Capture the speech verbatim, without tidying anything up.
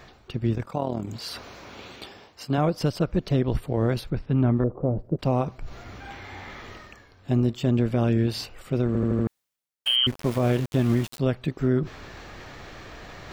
to be the columns. So now it sets up a table for us with the number across the top and the gender values for the we provide. Again, we select a group